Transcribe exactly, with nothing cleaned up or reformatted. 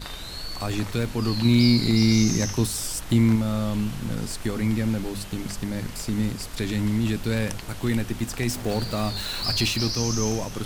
A že to je podobný i jako s tím s curingem nebo s, tím, s těmi, s těmi spřeženími, že to je takový netypický sport a, a Češi do toho jdou a prostě